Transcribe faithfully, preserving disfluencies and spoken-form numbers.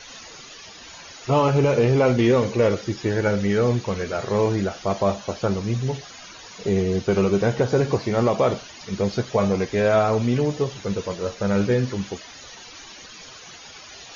No, es el, es el almidón, claro, sí, sí, es el almidón con el arroz y las papas pasan lo mismo, eh, pero lo que tenés que hacer es cocinarlo aparte. Entonces cuando le queda un minuto, suponte cuando ya están al dente, un poco